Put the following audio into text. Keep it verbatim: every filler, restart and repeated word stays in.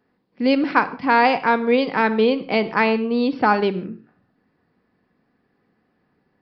Lim Hak Tai, Amrin Amin and Aini Salim.